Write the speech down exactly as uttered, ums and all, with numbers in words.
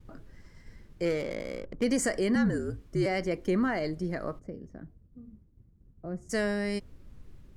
Øh, det det så ender med, det er, at jeg gemmer alle de her optagelser. Og så